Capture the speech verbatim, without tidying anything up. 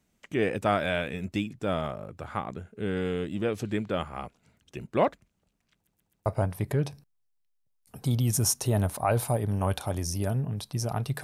at der er en del, der, der har det. Øh, I hvert fald dem, der har stemt blåt. Entwickelt, die dieses T N F-Alpha eben neutralisieren und diese Antikörper